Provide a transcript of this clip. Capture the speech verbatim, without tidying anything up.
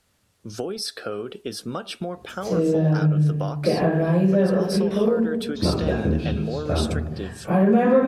Voice code is much more powerful to, um, out of the box, but is also harder to extend and more restrictive. I remember